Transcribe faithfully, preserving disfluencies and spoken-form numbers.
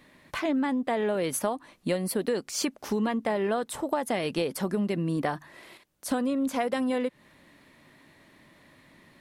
팔만 달러에서 연소득 십구만 달러 초과자에게 적용됩니다. 전임 자유당 연립